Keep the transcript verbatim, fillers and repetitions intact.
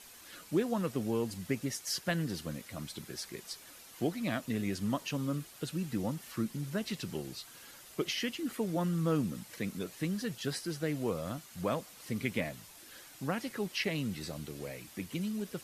We're one of the world's biggest spenders when it comes to biscuits, forking out nearly as much on them as we do on fruit and vegetables. But should you for one moment think that things are just as they were, well, think again. Radical change is underway, beginning with the